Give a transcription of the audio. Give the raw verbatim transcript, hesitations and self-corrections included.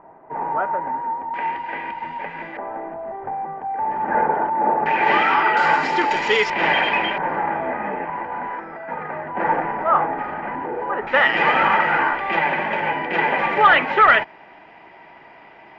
Weapons. Stupid beast. Whoa. What is that? Flying turret!